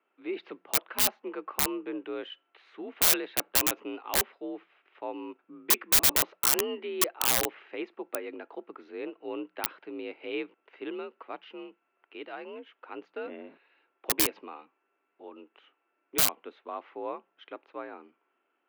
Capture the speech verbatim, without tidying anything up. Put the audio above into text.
wie ich zum Podcasten gekommen bin, durch Zufall. Ich habe damals einen Aufruf vom Big Baba Boss Andi auf Facebook bei irgendeiner Gruppe gesehen und dachte mir, hey, Filme, quatschen, geht eigentlich, kannst du? Mhm. Probier's mal. Und ja, das war vor, ich glaube, zwei Jahren.